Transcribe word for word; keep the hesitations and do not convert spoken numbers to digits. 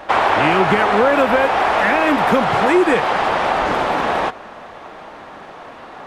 He'll get rid of it and complete it.